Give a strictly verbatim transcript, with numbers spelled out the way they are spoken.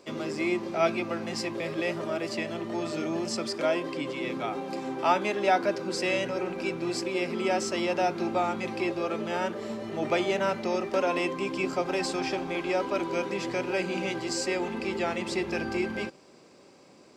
मज़ीद आगे बढ़ने से पहले हमारे चैनल को ज़रूर सब्सक्राइब कीजिएगा। आमिर लियाकत हुसैन और उनकी दूसरी अहलिया सैयदा तूबा आमिर के दरमियान मुबैना तौर पर अलहदगी की खबरें सोशल मीडिया पर गर्दिश कर रही हैं, जिससे उनकी जानिब से तरतीब भी